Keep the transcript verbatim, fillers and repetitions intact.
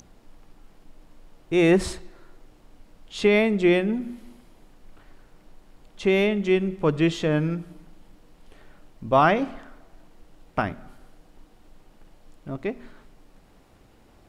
is change in change in position by time. Okay,